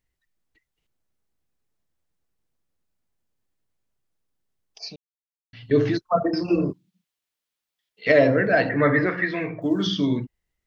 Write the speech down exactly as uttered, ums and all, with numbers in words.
Sim. Eu fiz uma vez um. É, é verdade. Uma vez eu fiz um curso